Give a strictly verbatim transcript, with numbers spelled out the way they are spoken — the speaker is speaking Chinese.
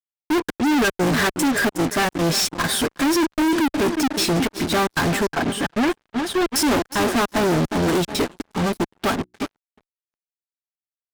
日本人还是可以在下水，但是东部的地形就比较难去玩水。然后虽然是有开发，但有那么一些然后不断。